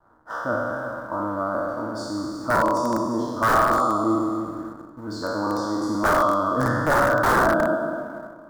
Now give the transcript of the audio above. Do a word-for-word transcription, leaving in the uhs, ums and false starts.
uh, on my obviously helping the team finish the conference for me. Obviously, I don't want to say too much on it.